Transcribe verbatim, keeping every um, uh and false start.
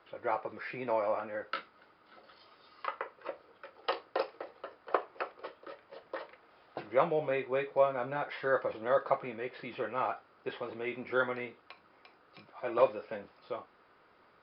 So a drop of machine oil on there. Jumbo may make one. I'm not sure if another company makes these or not. This one's made in Germany. I love the thing. So.